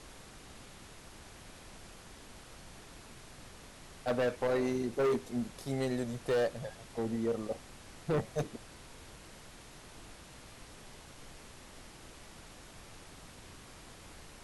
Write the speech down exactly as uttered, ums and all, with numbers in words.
Vabbè, poi, poi chi, chi meglio di te può dirlo.